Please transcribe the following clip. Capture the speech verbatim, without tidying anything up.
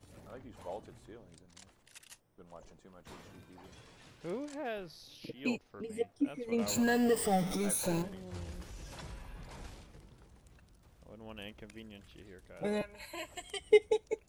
I like these vaulted ceilings in here. Been watching too much H D T V. Who has shield for me? That's what I want. I wouldn't want to inconvenience you here, Kyle.